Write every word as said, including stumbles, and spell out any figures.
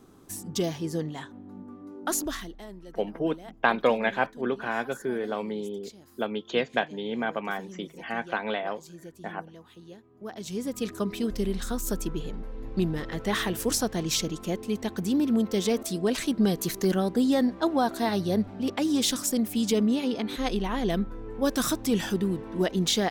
جاهز له أصبح الآن لدى ผมพูดตามตรงนะครับคุณลูกค้าก็คือเรามีเรามีเคสแบบนี้มาประมาณ สี่ถึงห้า ครั้งแล้วนะครับ وأجهزة الكمبيوتر الخاصة بهم مما أتاح الفرصة للشركات لتقديم المنتجات والخدمات افتراضياً أو واقعياً لأي شخص في جميع أنحاء العالم وتخطي الحدود وإنشاء